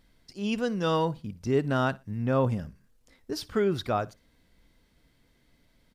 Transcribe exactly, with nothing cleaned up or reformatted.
even though he did not know him. This proves God's